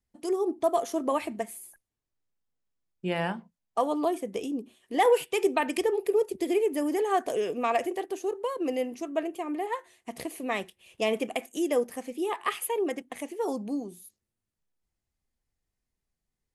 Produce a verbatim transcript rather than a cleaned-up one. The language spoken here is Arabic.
حط لهم طبق شوربه واحد بس. يا اه والله صدقيني، لو احتاجت بعد كده ممكن وانت بتغلي تزودي لها ط- معلقتين ثلاثه شوربه من الشوربه اللي انت عاملاها، هتخف معاكي. يعني تبقى تقيله وتخففيها احسن ما تبقى خفيفه وتبوظ.